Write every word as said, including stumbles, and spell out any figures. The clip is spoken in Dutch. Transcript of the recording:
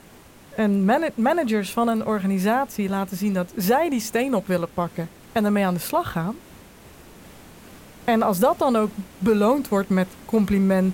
En man- managers van een organisatie laten zien dat zij die steen op willen pakken en ermee aan de slag gaan. En als dat dan ook beloond wordt met compliment